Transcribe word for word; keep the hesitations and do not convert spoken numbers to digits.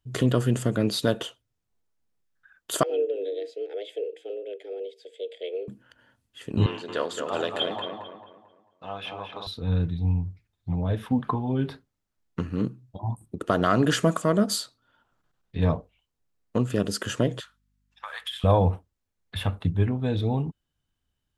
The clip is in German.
Klingt auf jeden Fall ganz nett. Zwei Nudeln gegessen, aber ich finde, von Nudeln kann man nicht zu viel kriegen. Ich finde, Nudeln sind ja auch super lecker. Ah, ich habe auch was, äh, diesen Y-Food geholt. Mhm. Ja. Bananengeschmack war das? Ja, Und wie hat es geschmeckt? echt schlau. Ich habe die Billo-Version